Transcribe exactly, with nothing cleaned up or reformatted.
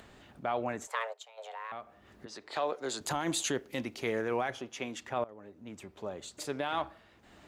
about when it's time to change it out. There's a color, there's a time strip indicator that will actually change color when it needs replaced. So now